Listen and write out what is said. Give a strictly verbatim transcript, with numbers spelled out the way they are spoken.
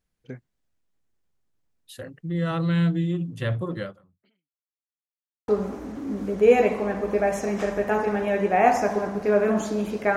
Recently यार मैं अभी जयपुर गया था। Vedere come poteva essere interpretato in maniera diversa, come poteva avere un significato